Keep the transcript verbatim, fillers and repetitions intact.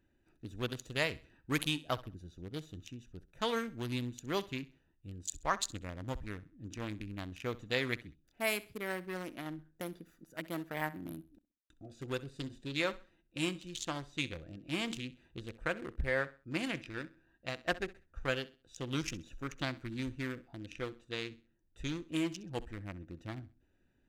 is with us today. Ricky Elkins is with us, and she's with Keller Williams Realty in Sparks, Nevada. I hope you're enjoying being on the show today, Ricky. Hey, Peter, I really am. Thank you again for having me. Also with us in the studio, Angie Salcido. And Angie is a credit repair manager at Epic Credit Solutions. First time for you here on the show today, too, Angie. Hope you're having a good time.